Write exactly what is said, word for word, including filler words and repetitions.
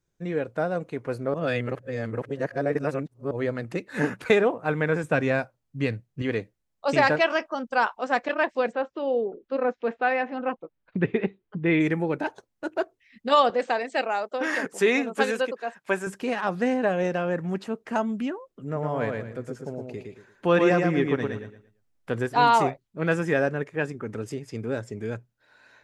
libertad, aunque pues no, en Bro- en Brooklyn ya acá la isla son, obviamente, pero al menos estaría bien, libre. O Sin sea que tan- recontra, o sea que refuerzas tu, tu respuesta de hace un rato. de, de vivir en Bogotá. No, de estar encerrado todo el tiempo, de Sí, no pues salir es de que, tu casa. pues es que, a ver, a ver, a ver, mucho cambio, no va a haber. Entonces, como que podría vivir con ella. Entonces, un, Ah, sí, bueno. una sociedad anárquica sin control, sí, sin duda, sin duda.